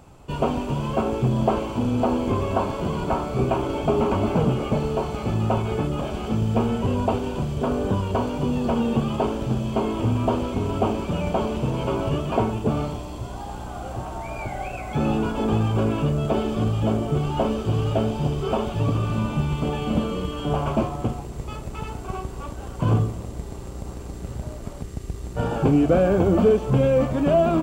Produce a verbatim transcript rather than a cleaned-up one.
I będziesz pięknie